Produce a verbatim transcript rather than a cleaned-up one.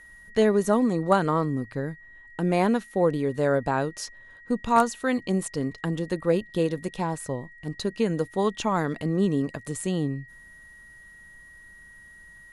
There was only one onlooker, a man of forty or thereabouts, who paused for an instant under the great gate of the castle and took in the full charm and meaning of the scene.